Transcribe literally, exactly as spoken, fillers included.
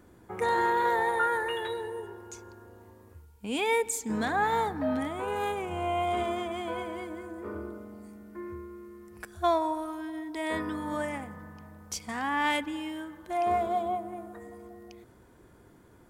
God, it's my man, cold and wet, tied you bed.